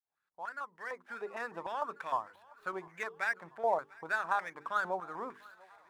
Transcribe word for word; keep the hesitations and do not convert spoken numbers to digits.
Why not break through the ends of all the cars so we can get back and forth without having to climb over the roofs?